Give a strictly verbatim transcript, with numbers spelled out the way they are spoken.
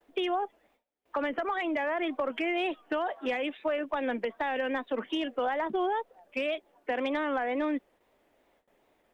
Comenzamos a indagar el porqué de esto y ahí fue cuando empezaron a surgir todas las dudas que terminó en la denuncia.